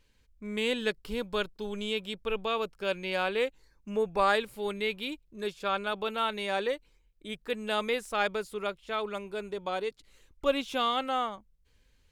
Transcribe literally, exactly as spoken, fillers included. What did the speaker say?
में लक्खें बरतूनियें गी प्रभावत करने आह्‌ले मोबाइल फोनें गी नसाना बनाने आह्‌ले इक नमें साइबर सुरक्षा उल्लंघन दे बारे च परेशान आं।